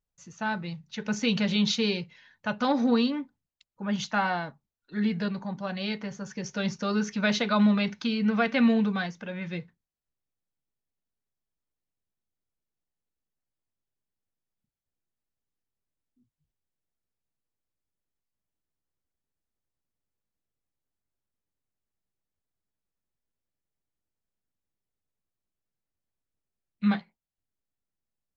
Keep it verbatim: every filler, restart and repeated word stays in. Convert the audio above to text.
sabe? Tipo assim, que a gente tá tão ruim como a gente tá lidando com o planeta, essas questões todas, que vai chegar um momento que não vai ter mundo mais pra viver. Mas,